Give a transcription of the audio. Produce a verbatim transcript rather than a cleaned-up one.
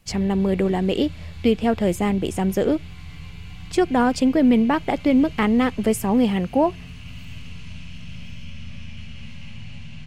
trăm năm mươi đô la Mỹ, tùy theo thời gian bị giam giữ. Trước đó, chính quyền miền Bắc đã tuyên mức án nặng với sáu người Hàn Quốc